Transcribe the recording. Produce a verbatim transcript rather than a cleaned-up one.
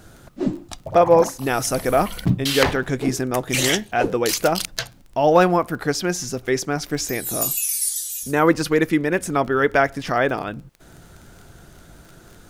Bubbles. Now suck it up. Inject our cookies and milk in here. Add the white stuff. All I want for Christmas is a face mask for Santa. Now we just wait a few minutes and I'll be right back to try it on.